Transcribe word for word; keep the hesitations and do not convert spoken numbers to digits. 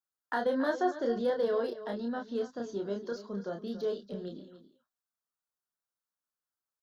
Además, hasta el día de hoy anima fiestas y eventos junto a D J Emilio.